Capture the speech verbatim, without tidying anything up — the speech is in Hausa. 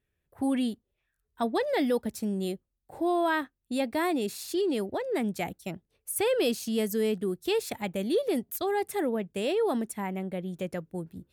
Kuri. A wannan lokacin ne kowa ya gane shi ne wannan jakin. Sai mai shi ya zo ya doke shi a dalilin tsoratarwar da ya yi wa mutanen gari da dabbobi.